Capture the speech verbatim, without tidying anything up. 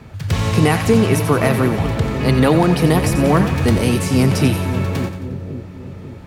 Connecting is for everyone, and no one connects more than A T and T.